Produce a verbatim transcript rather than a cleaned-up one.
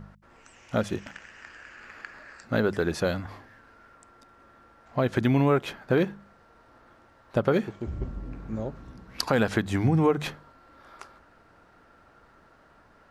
Ah si. Ah, il va te la laisser, rien. Oh, il fait du moonwalk, t'as vu? T'as pas vu? Non. Oh, il a fait du moonwalk.